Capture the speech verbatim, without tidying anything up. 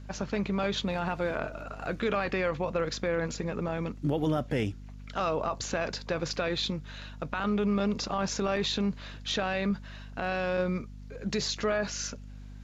Yes, I think emotionally I have a, a good idea of what they're experiencing at the moment. What will that be? Oh, upset, devastation, abandonment, isolation, shame, um, distress.